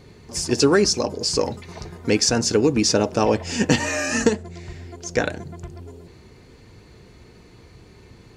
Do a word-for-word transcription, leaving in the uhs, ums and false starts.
it's, it's a race level, so makes sense that it would be set up that way. It's gotta